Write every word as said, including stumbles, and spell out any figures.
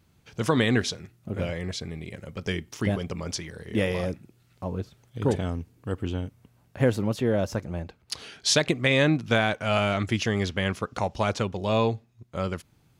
They're from Anderson, okay. uh, Anderson, Indiana, but they frequent yeah. the Muncie area. Yeah, yeah, always. Cool. A-town, represent. Harrison, what's your uh, second band? Second band that uh, I'm featuring is a band for, called Plateau Below. Uh, they're